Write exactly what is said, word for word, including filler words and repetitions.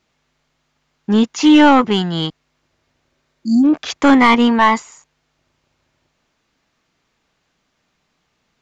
日曜日に延期となります。